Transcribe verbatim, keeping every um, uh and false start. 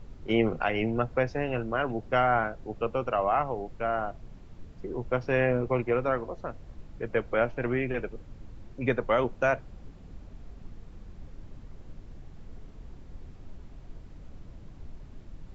Y hay más peces en el mar, busca, busca otro trabajo, busca, sí, busca hacer cualquier otra cosa que te pueda servir y que te, y que te pueda gustar.